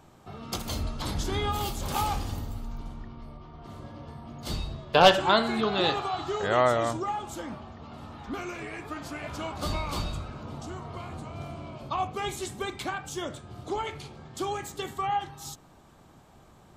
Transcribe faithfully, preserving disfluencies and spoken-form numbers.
Ja, halt an, Junge! Ja, ja. Our base has been captured! Quick! To its defense!